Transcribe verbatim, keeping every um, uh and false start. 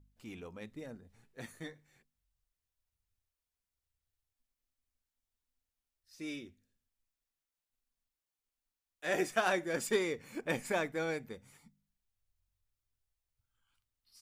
kilo, ¿me entiendes? Sí, exacto, sí, exactamente.